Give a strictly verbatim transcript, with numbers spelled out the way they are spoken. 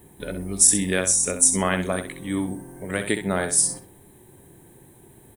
and will see, yes, that's mine, like you recognize